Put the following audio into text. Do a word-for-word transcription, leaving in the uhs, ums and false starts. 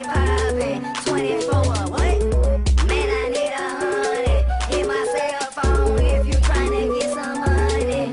twenty-four, what? Man, I need a hundred. Hit my cell phone if you trying to get some money.